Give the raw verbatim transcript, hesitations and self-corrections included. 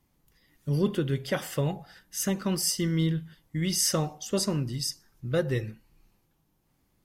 Route de Kerfan, cinquante-six mille huit cent soixante-dix Baden